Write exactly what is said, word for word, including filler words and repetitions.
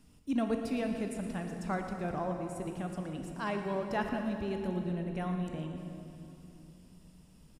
you know, with two young kids, sometimes it's hard to go to all of these city council meetings. I will definitely be at the Laguna Niguel meeting